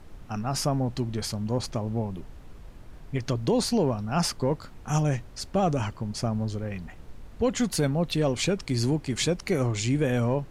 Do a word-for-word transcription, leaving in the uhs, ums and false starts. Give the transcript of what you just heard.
a na samotu, kde som dostal vodu. Je to doslova naskok, ale s padákom samozrejme. Počuť sem odtiaľ všetky zvuky všetkého živého